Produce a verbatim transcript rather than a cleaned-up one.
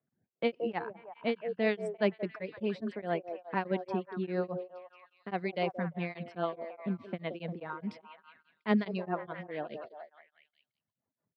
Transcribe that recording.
It, yeah, it, there's like the great patients where like I would take you every day from here until infinity and beyond, and then you have ones where you're like,